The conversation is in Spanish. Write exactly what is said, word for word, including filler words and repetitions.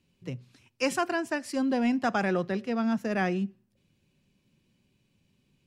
Esa transacción de venta para el hotel que van a hacer ahí,